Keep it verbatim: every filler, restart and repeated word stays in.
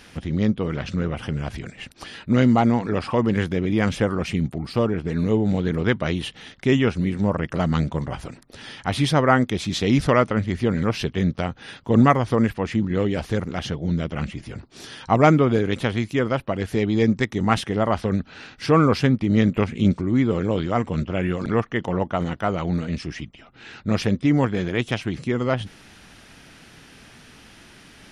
conocimiento de las nuevas generaciones. No en vano, los jóvenes deberían ser los impulsores del nuevo modelo de país que ellos mismos reclaman con razón. Así sabrán que si se hizo la transición en los setenta, con más razón es posible hoy hacer la segunda transición. Hablando de derechas e izquierdas, parece evidente que más que la razón son los sentimientos, incluido el odio al contrario, los que colocan a cada uno en su sitio. Nos sentimos de derechas o izquierdas